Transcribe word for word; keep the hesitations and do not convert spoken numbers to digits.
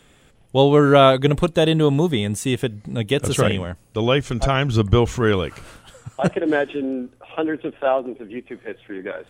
Well, we're uh, going to put that into a movie and see if it uh, gets That's us right. anywhere. The Life and Times of Bill Fralick. I can imagine hundreds of thousands of YouTube hits for you guys.